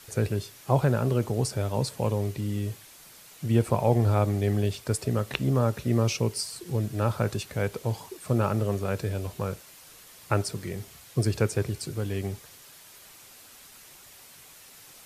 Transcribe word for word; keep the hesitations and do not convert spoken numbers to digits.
Tatsächlich. Auch eine andere große Herausforderung, die wir vor Augen haben, nämlich das Thema Klima, Klimaschutz und Nachhaltigkeit auch von der anderen Seite her nochmal anzugehen und sich tatsächlich zu überlegen,